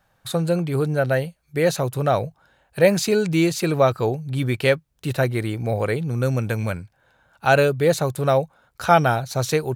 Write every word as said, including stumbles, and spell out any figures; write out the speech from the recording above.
प्रोडक्शनजों दिहुनजानाय बे सावथुनाव रेंसिल डी सिल्वाखौ गिबिखेब दिथागिरि महरै नुनो मोनदोंमोन आरो बे सावथुनाव खानआ सासे उदां